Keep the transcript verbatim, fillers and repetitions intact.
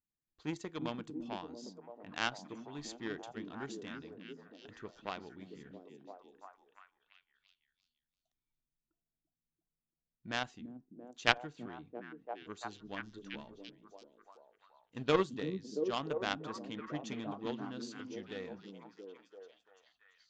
Please take a moment to pause and ask the Holy Spirit to bring understanding and to apply what we hear. Matthew chapter three, verses one to twelve. In those days, John the Baptist came preaching in the wilderness of Judea,